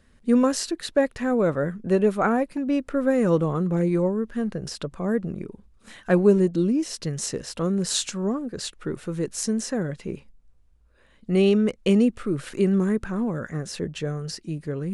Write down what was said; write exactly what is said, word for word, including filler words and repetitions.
You must expect, however, that if I can be prevailed on by your repentance to pardon you, I will at least insist on the strongest proof of its sincerity." "Name any proof in my power," answered Jones eagerly.